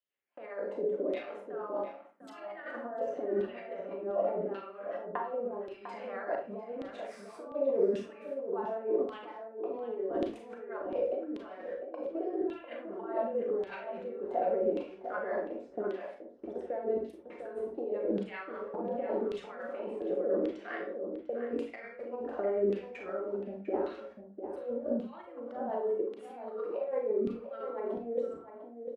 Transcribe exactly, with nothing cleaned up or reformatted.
hair tutorial. So, starting out first in this video about everybody's hair. It's just so beautifully flattering, like any, like really, it's like, it doesn't matter what I do to everything to her. Just kind of started, you know, down, down to our faces over time. And everything kind of drove down. So what volume does is you look area, you look like you're